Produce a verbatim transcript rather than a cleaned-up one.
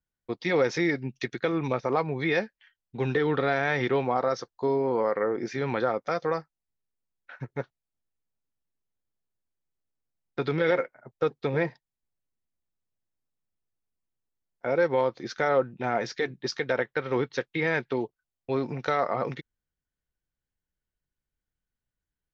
होती है वैसी टिपिकल मसाला मूवी है। गुंडे उड़ रहे हैं, हीरो मार रहा है सबको, और इसी में मजा आता है थोड़ा। तो तुम्हें अगर तो तुम्हें अरे बहुत इसका हाँ, इसके इसके डायरेक्टर रोहित शेट्टी हैं, तो वो उनका उनकी